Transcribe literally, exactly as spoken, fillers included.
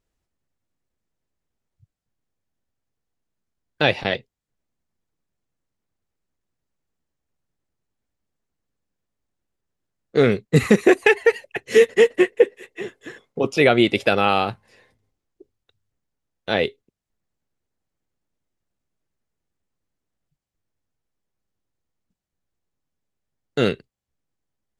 はいはい。うん。オチが見えてきたな。はい。うん。